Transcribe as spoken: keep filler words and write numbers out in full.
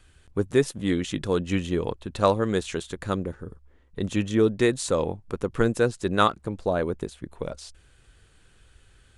With this view, she told Jijiu to tell her mistress to come to her, and Jijiu did so, but the princess did not comply with this request.